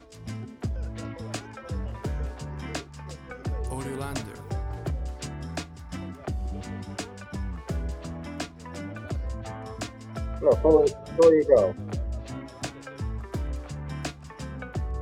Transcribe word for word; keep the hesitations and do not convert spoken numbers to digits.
Orlander. No, so, so you go.